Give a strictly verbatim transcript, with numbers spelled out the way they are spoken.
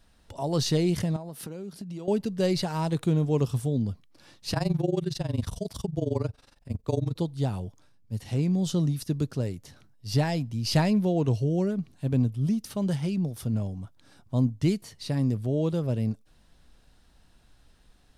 op alle zegen en alle vreugde die ooit op deze aarde kunnen worden gevonden. Zijn woorden zijn in God geboren en komen tot jou, met hemelse liefde bekleed. Zij die zijn woorden horen, hebben het lied van de hemel vernomen. Want dit zijn de woorden waarin